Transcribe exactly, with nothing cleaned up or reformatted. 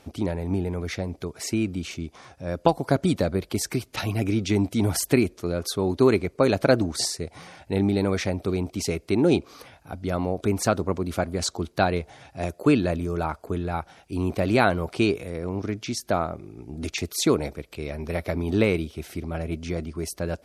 nel millenovecentosedici, eh, poco capita perché scritta in agrigentino stretto dal suo autore, che poi la tradusse nel millenovecentoventisette. E noi abbiamo pensato proprio di farvi ascoltare eh, quella lì o là, quella in italiano, che è un regista d'eccezione, perché Andrea Camilleri, che firma la regia di questa